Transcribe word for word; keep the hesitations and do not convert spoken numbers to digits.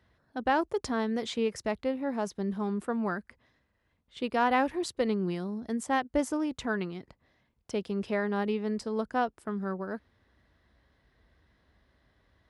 About the time that she expected her husband home from work, she got out her spinning wheel and sat busily turning it, taking care not even to look up from her work.